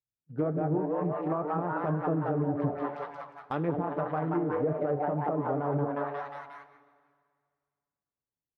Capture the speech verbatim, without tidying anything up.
गर्ने हो कि प्लटमा समतल जमिन छ, अन्यथा तपाईले यसलाई समतल बनाउन